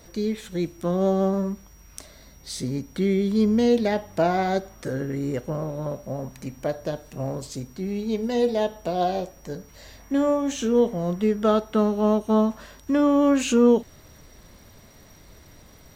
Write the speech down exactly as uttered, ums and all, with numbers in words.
Petit fripon, si tu y mets la pâte, et ron, ron, petit patapon, si tu y mets la pâte, nous jouerons du bâton ronron, nous jouerons.